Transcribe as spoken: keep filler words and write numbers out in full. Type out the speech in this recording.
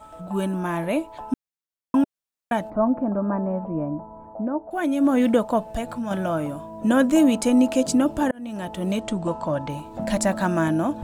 gwen mare ratong kendo mane rieny. Nokwanye moyudo kopek moloyo. Nodhi wite nikech noparo ni ng'ato ne tugo kode. Kata kamano,